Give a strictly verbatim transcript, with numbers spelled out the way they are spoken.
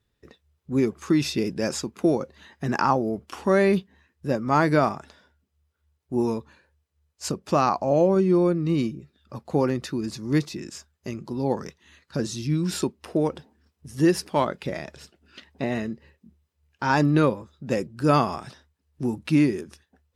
We appreciate that support, and I will pray that my God will supply all your need according to his riches and glory, because you support this podcast, and I know that God will give